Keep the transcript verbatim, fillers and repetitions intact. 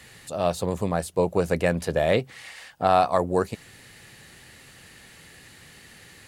Uh, some of whom I spoke with again today uh, are working